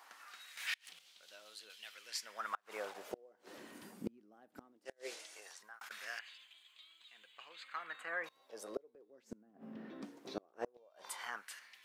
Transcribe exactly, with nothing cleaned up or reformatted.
For those who have never listened to one of my videos before, the live commentary is not the best, and the post commentary is a little bit worse than that. So I will attempt